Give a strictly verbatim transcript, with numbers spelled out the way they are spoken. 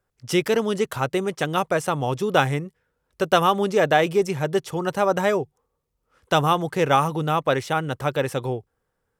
जेकर मुंहिंजे खाते में चङा पैसा मौजूद आहिनि, त तव्हां मुंहिंजी अदाइगीअ जी हद छो नथा वधायो? तव्हां मूंखे राहगुनाह परेशान नथा करे सघो।